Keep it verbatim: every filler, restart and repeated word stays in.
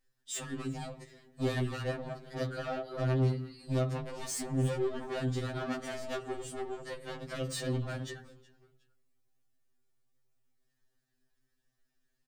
söylediğim yerlere mutlaka hani yapabilirsin, güzel olur bence. Ama tezgah konusunu bunu tekrar bir tartışalım bence.